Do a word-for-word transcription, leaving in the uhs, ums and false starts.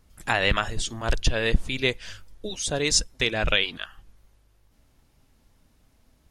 además de su marcha de desfile Húsares de la Reina.